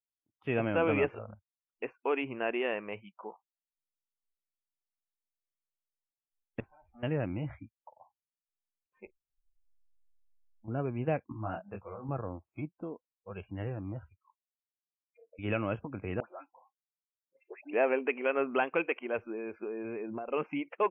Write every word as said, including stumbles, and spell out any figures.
Sí, dame, Esta dame bebida otra, dame. es originaria de México. Es originaria de México. Sí. Una bebida ma- de color marroncito, originaria de México. El tequila no es porque el tequila es blanco. El tequila, el tequila no es blanco, el tequila es, es, es marroncito.